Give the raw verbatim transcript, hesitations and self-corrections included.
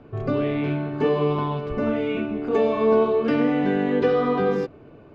Twinkle, twinkle, little